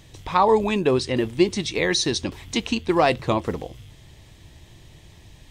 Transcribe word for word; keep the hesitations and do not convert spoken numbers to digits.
power windows, and a vintage air system to keep the ride comfortable.